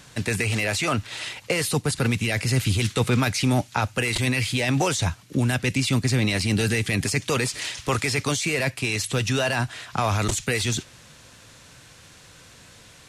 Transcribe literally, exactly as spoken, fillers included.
de generación. Esto pues permitirá que se fije el tope máximo a precio de energía en bolsa, una petición que se venía haciendo desde diferentes sectores porque se considera que esto ayudará a bajar los precios